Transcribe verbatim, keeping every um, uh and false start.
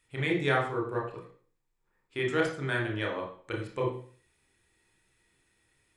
He made the offer abruptly. He addressed the man in yellow, but he spoke